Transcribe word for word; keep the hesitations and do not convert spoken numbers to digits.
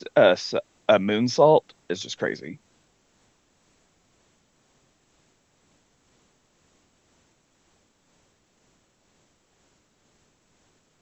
a, a moonsault is just crazy.